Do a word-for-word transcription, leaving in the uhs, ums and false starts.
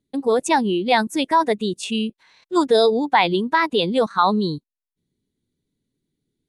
全国降雨量最高的地区，录得 五百零八点六毫米。